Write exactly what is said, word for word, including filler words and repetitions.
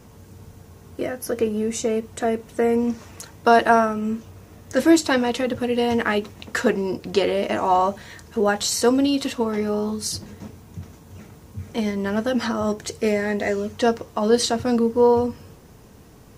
Yeah, it's like a U-shape type thing. But um, the first time I tried to put it in, I couldn't get it at all. I watched so many tutorials and none of them helped, and I looked up all this stuff on Google